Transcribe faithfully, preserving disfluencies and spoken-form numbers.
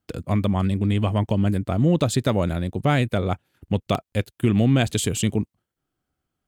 antamaan niin, kuin niin vahvan kommentin tai muuta, sitä voi näin niin kuin väitellä, mutta et kyllä mun mielestä, jos, jos niin kuin